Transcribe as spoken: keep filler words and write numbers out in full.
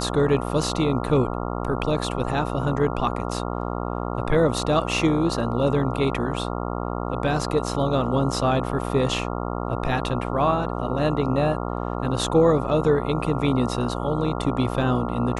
short-skirted fustian coat, perplexed with half a hundred pockets, a pair of stout shoes and leathern gaiters, a basket slung on one side for fish, a patent rod, a landing net, and a score of other inconveniences only to be found in the